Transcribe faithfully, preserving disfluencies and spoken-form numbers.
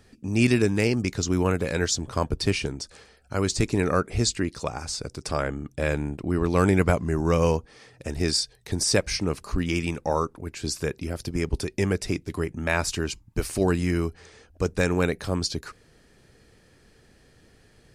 needed a name because we wanted to enter some competitions. I was taking an art history class at the time, and we were learning about Miro and his conception of creating art, which is that you have to be able to imitate the great masters before you, but then when it comes to